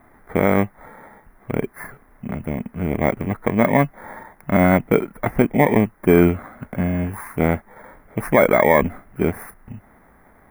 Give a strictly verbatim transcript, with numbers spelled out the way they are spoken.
so which I don't really like the look of that one. Uh, but I think what we'll do is uh, we'll select that one, just